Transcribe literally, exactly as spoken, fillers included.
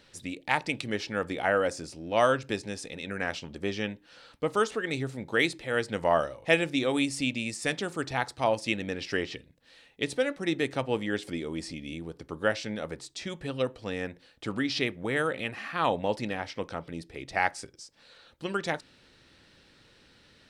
is the acting commissioner of the I R S's Large Business and International Division. But first, we're going to hear from Grace Perez-Navarro, head of the O E C D's Center for Tax Policy and Administration. It's been a pretty big couple of years for the O E C D with the progression of its two-pillar plan to reshape where and how multinational companies pay taxes. Bloomberg Tax